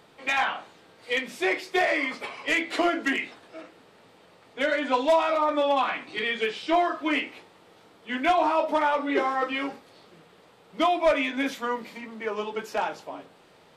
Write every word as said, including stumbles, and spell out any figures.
Now, in six days, it could be. There is a lot on the line. It is a short week. You know how proud we are of you. Nobody in this room can even be a little bit satisfied.